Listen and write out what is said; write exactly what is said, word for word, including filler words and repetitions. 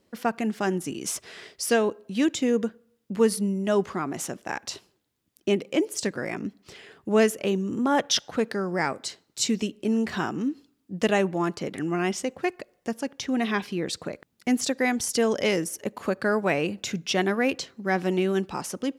for fucking funsies. So YouTube was no promise of that. And Instagram was a much quicker route to the income that I wanted. And when I say quick, that's like two and a half years quick. Instagram still is a quicker way to generate revenue and possibly